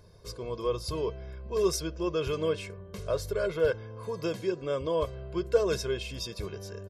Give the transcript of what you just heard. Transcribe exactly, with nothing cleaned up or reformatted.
К дворцу было светло даже ночью, а стража худо-бедно, но пыталась расчистить улицы.